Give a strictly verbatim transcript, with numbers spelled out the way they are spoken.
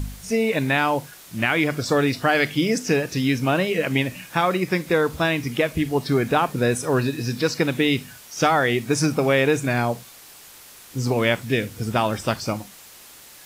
and now now you have to store these private keys to, to use money. I mean, how do you think they're planning to get people to adopt this? Or is it, is it just going to be, sorry, this is the way it is now. This is what we have to do because the dollar sucks so much.